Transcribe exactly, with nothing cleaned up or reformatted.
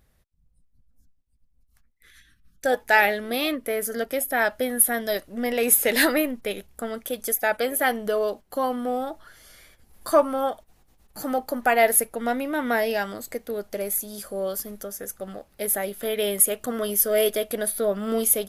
Totalmente, eso es lo que estaba pensando, me leíste la mente, como que yo estaba pensando cómo, cómo, cómo compararse como a mi mamá, digamos, que tuvo tres hijos, entonces como esa diferencia y cómo hizo ella y que no estuvo muy seguido